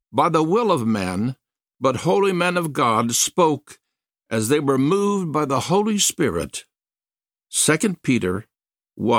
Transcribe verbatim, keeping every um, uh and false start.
by the will of man, but holy men of God spoke as they were moved by the Holy Spirit. Second Peter one.